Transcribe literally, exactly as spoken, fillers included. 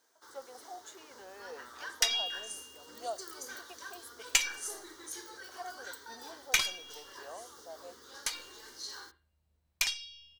적인 성추위를 발생하는 몇몇 특이 케이스들이 있고 카레블의 김훈선 선생이 그랬고요. 그 다음에